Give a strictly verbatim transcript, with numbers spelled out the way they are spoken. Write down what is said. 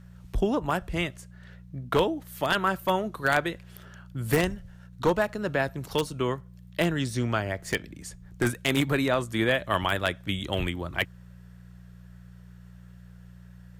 pull up my pants, go find my phone, grab it, then go back in the bathroom, close the door, and resume my activities. Does anybody else do that, or am I like the only one? I